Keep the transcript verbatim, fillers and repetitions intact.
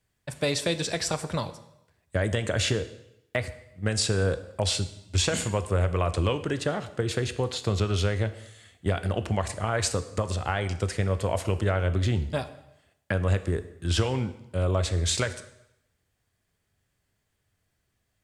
En P S V dus extra verknald. Ja, ik denk als je echt mensen, als ze beseffen wat we hebben laten lopen dit jaar, P S V-sporters, dan zullen ze zeggen, ja, een oppermachtig Ajax, dat, dat is eigenlijk datgene wat we de afgelopen jaren hebben gezien. Ja. En dan heb je zo'n, uh, laat ik zeggen, slecht